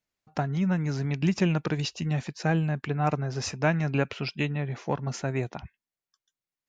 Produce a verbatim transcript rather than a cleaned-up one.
Танина незамедлительно провести неофициальное пленарное заседание для обсуждения реформы Совета.